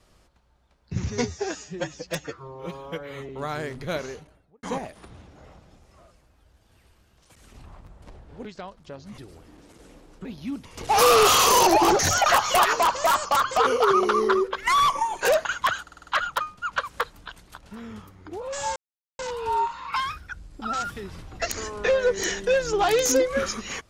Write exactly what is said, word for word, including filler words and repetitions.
This is crazy. Ryan got it. What's that? What is that Justin doing? What are you doing? That is crazy. There's lightsabers.